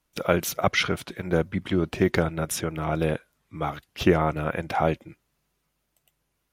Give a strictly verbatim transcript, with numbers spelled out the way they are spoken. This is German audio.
als Abschrift in der Biblioteca Nazionale Marciana enthalten.